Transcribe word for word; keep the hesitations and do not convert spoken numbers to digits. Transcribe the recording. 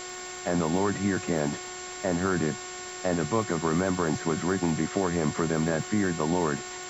And the Lord hearkened, and heard it, and a book of remembrance was written before him for them that feared the Lord,